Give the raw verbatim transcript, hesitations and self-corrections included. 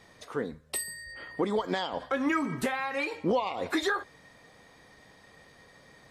cream. What do you want now? A new daddy? Why? Cause you're